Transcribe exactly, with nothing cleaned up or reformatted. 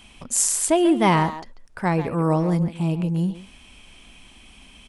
Say that, cried Earl in agony.